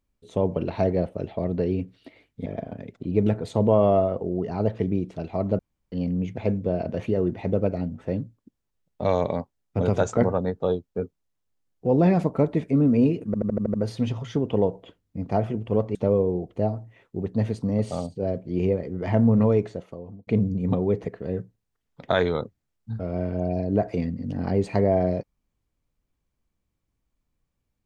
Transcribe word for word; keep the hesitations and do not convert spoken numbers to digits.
اتصاب ولا حاجة، فالحوار ده ايه، ي- يجيب لك إصابة ويقعدك في البيت. فالحوار ده يعني مش بحب أبقى فيه أوي، بحب أبعد عنه، فاهم؟ اه اه. فأنت وانت عايز فكرت؟ تمرن ايه طيب كده؟ والله أنا فكرت في ام ام اي، بس مش هخش بطولات. يعني أنت عارف البطولات ايه، مستوى وبتاع، وبتنافس اه. ناس، آه، هي بيبقى همه إن هو يكسب، فهو ممكن يموتك، فاهم؟ ايوه. فلا يعني أنا عايز حاجة